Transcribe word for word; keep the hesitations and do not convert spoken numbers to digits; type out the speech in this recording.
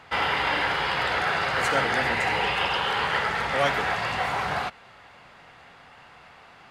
It's got a difference to it. I like it.